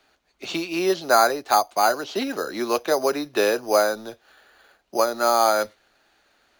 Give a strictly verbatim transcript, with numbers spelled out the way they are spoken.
he, he is not a top five receiver. You look at what he did when when uh,